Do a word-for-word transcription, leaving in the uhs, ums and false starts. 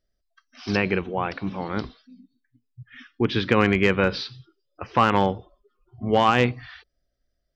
negative y component, which is going to give us a final y